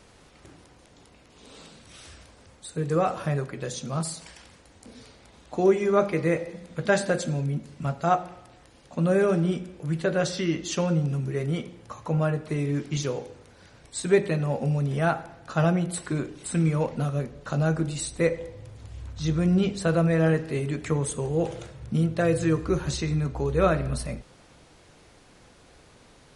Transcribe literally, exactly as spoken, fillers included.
それでは拝読いたします。こういうわけで私たちもまたこのようにおびただしい商人の群れに囲まれている以上、すべての重荷や絡みつく罪をかなぐり捨て、自分に定められている競争を忍耐強く走り抜こうではありません。